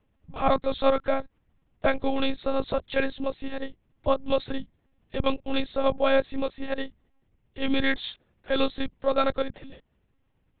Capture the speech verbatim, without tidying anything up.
ଭାରତ ସରକାର ତାଙ୍କୁ ଉଣେଇଶହ ସତଚାଳିଶ ମସିହାରେ ପଦ୍ମଶ୍ରୀ ଏବଂ ଉଣେଇଶହ ବୟାଅଶୀ ମସିହାରେ ଏମିରେଟ୍ସ ଫେଲୋସିପ୍ ପ୍ରଦାନ କରିଥିଲେ।